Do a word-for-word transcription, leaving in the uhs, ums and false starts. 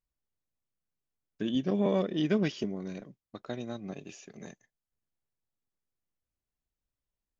で移動、移動費もね、馬鹿になんないですよね。